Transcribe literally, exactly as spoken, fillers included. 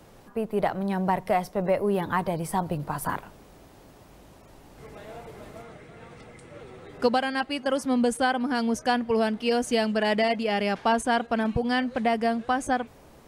Api tidak menyambar ke S P B U yang ada di samping pasar. Kobaran api terus membesar menghanguskan puluhan kios yang berada di area pasar penampungan pedagang pasar